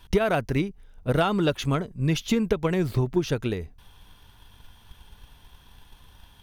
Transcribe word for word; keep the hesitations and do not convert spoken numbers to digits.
त्या रात्री रामलक्ष्मण निश्चिंतपणे झोपू शकले.